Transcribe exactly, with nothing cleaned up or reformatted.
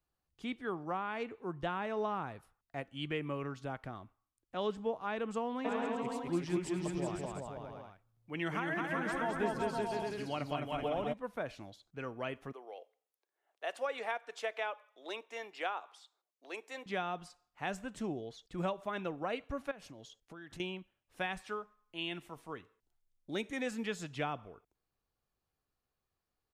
Keep your ride or die alive at ebay motors dot com. Eligible items only. Exclusions apply. When you're hiring for a small business, you want to find quality professionals that are right for the role. That's why you have to check out LinkedIn Jobs. LinkedIn Jobs has the tools to help find the right professionals for your team faster and for free. LinkedIn isn't just a job board.